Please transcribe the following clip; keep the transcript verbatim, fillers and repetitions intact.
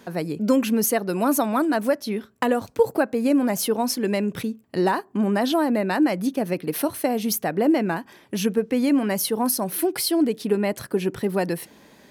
travailler. Donc je me sers de moins en moins de ma voiture. Alors pourquoi payer mon assurance le même prix ? Là, mon agent M M A m'a dit qu'avec les forfaits ajustables M M A, je peux payer mon assurance en fonction des kilomètres que je prévois de faire.